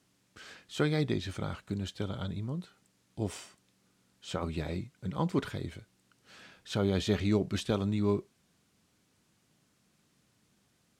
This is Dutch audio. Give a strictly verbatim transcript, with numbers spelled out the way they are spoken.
Zou jij deze vraag kunnen stellen aan iemand? Of zou jij een antwoord geven? Zou jij zeggen, joh, bestel een nieuwe